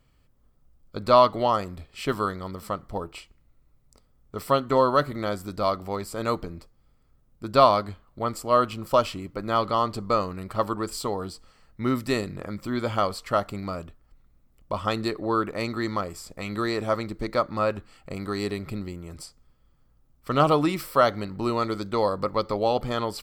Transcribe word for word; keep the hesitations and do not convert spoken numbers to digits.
A dog whined, shivering on the front porch. The front door recognized the dog voice and opened. The dog, once large and fleshy, but now gone to bone and covered with sores, moved in and through the house tracking mud. Behind it whirred angry mice, angry at having to pick up mud, angry at inconvenience. For not a leaf fragment blew under the door, but what the wall panels